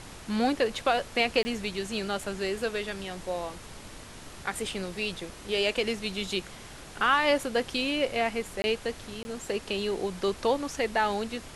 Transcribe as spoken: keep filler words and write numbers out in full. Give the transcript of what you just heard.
Muita, tipo, tem aqueles videozinhos, nossa, às vezes eu vejo a minha avó assistindo o vídeo, e aí aqueles vídeos de, ah, essa daqui é a receita que não sei quem, o, o doutor não sei da onde